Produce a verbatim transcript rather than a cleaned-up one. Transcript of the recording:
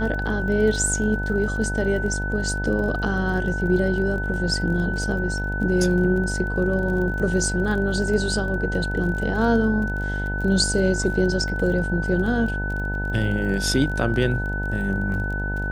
a ver si tu hijo estaría dispuesto a recibir ayuda profesional, ¿sabes? De un psicólogo profesional. No sé si eso es algo que te has planteado, no sé si piensas que podría funcionar. Eh, sí, también. Eh,